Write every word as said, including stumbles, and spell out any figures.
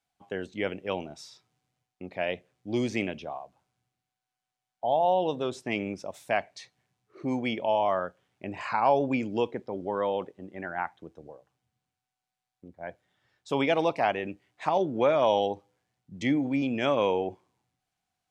there's you have an illness, okay, losing a job. All of those things affect who we are and how we look at the world and interact with the world. Okay, so we got to look at it and how well do we know